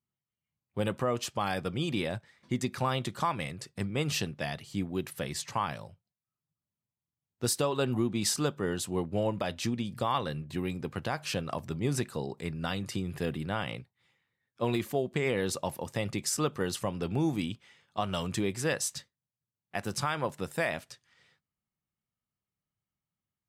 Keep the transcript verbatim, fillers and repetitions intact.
When approached by the media, he declined to comment and mentioned that he would face trial. The stolen ruby slippers were worn by Judy Garland during the production of the musical in nineteen thirty-nine. Only four pairs of authentic slippers from the movie are known to exist. At the time of the theft,